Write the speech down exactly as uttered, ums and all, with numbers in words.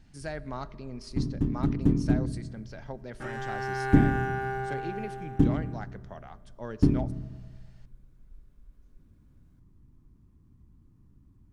Because they have marketing and system, marketing and sales systems that help their franchises scale. So even if you don't like a product or it's not